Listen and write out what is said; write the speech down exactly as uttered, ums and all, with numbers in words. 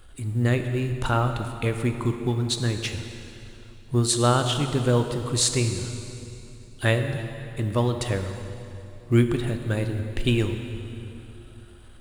innately part of every good woman's nature, was largely developed in Christina, and, involuntarily, Rupert had made an appeal.